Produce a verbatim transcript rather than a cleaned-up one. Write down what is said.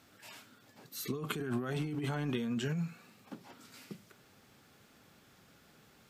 It's located right here behind the engine.